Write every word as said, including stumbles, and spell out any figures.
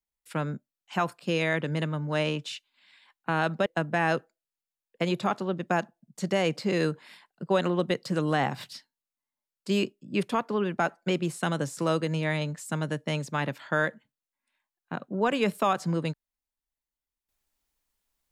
from healthcare to minimum wage, uh, but about, and you talked a little bit about today too, going a little bit to the left. Do you, you've talked a little bit about maybe some of the sloganeering, some of the things might have hurt. Uh, what are your thoughts moving?